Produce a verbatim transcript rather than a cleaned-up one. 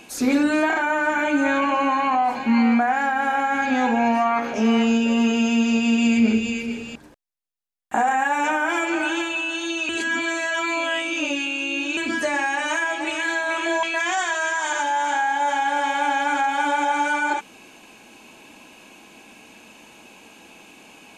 بسم الله الرحمن الرحيم آمين الكتاب المنى